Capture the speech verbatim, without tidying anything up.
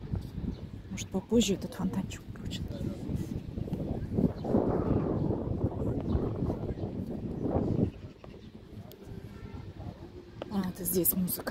Может, попозже этот фонтанчик включит. А, это здесь музыка.